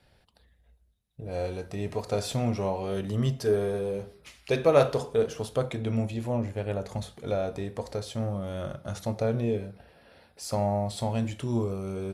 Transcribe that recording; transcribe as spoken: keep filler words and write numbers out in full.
La, la téléportation, genre, euh, limite, euh, peut-être pas la tor- euh, je pense pas que de mon vivant je verrai la, trans- la téléportation euh, instantanée euh, sans, sans rien du tout. euh,